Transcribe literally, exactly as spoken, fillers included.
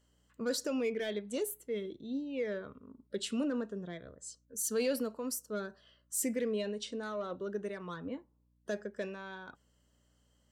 во что мы играли в детстве и почему нам это нравилось. Свое знакомство с играми я начинала благодаря маме, так как она